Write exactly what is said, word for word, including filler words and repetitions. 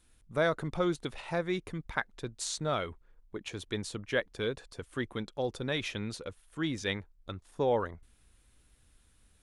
They are composed of heavy compacted snow, which has been subjected to frequent alternations of freezing and thawing.